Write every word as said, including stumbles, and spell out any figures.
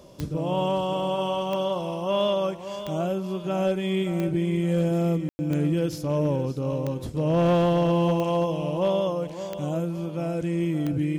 وای از غریبی می سادات، وای از غریبی